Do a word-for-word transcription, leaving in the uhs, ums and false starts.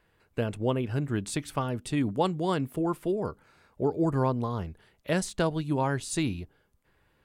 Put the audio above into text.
That's one eight hundred, six five two, one one four four. Or order online, S W R C